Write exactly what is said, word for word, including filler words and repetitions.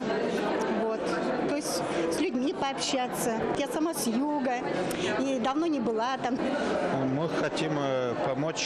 Вот. То есть с людьми пообщаться. Я сама с юга и давно не была там. Мы хотим помочь